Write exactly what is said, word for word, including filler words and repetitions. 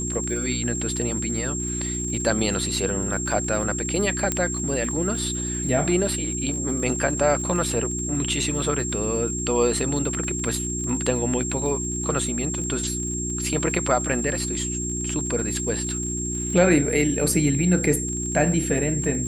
propio vino, entonces tenían viñedo y también nos hicieron una cata, una pequeña cata como de algunos yeah. vinos y, y me encanta conocer muchísimo sobre todo todo ese mundo porque pues tengo muy poco conocimiento, entonces siempre que pueda aprender estoy súper dispuesto. Claro, y el, o sea, y el vino que es tan diferente en